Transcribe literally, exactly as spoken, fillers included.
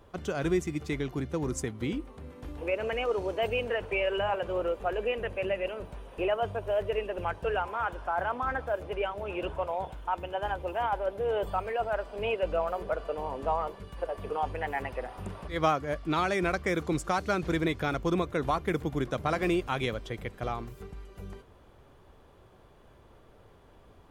மாற்று அறுவை சிகிச்சைகள் குறித்த ஒரு செவ்வி. வெறுமனே ஒரு உதவின்ற பேர்ல அல்லது ஒரு சலுகைன்ற பேர்ல வெறும் இலவச சர்ஜரின்றது மட்டும் இல்லாம அது தரமான சர்ஜரியாவும் இருக்கணும் அப்படின்றத நான் சொல்றேன். அது வந்து தமிழக அரசுமே இதை கவனம் படுத்தணும், கவனம் வச்சுக்கணும் அப்படின்னு நான் நினைக்கிறேன். விரைவாக நாளை நடக்க இருக்கும் ஸ்காட்லாந்து பிரிவினைக்கான பொதுமக்கள் வாக்கெடுப்பு குறித்த பலகணி ஆகியவற்றை கேட்கலாம்.